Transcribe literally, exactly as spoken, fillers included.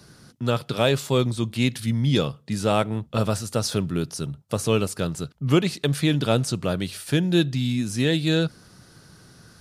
nach drei Folgen so geht wie mir, die sagen, äh, was ist das für ein Blödsinn? Was soll das Ganze? Würde ich empfehlen, dran zu bleiben. Ich finde, die Serie